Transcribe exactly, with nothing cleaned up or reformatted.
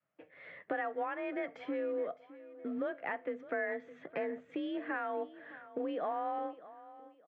But I wanted to look at this verse and see how we all